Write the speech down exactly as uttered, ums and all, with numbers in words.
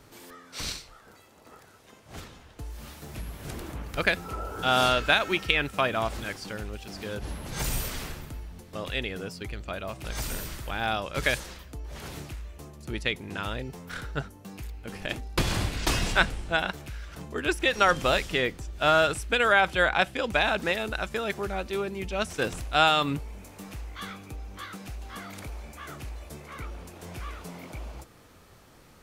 Okay. Uh, that we can fight off next turn, which is good. Well, any of this we can fight off next turn. Wow. Okay. So we take nine. Okay. We're just getting our butt kicked. Uh, Spinneraptor, I feel bad, man. I feel like we're not doing you justice. Um...